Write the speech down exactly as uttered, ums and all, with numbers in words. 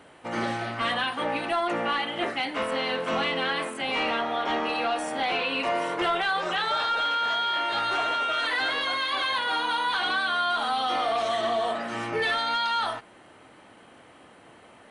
And I hope you don't find it offensive when I say I want to be your slave. No, no, no.